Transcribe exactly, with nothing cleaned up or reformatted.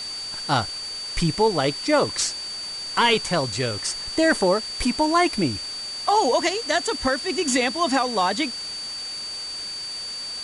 Uh, people like jokes. I tell jokes. Therefore, people like me. Oh, okay, that's a perfect example of how logic